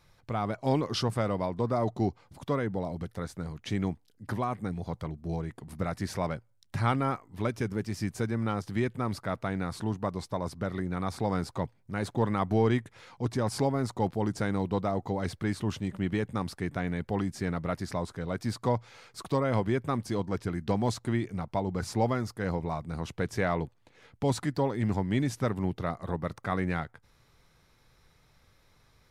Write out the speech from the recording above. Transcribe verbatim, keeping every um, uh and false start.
Práve on šoféroval dodávku, v ktorej bola obeť trestného činu, k vládnemu hotelu Bôrik v Bratislave. Thana v lete dvetisícsedemnásť vietnamská tajná služba dostala z Berlína na Slovensko. Najskôr na Bôrik, odtiaľ slovenskou policajnou dodávkou aj s príslušníkmi vietnamskej tajnej polície na bratislavské letisko, z ktorého Vietnamci odleteli do Moskvy na palube slovenského vládneho špeciálu. Poskytol im ho minister vnútra Robert Kaliňák.